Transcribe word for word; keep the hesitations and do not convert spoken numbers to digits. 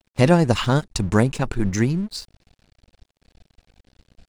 Had I the heart to break up her dreams?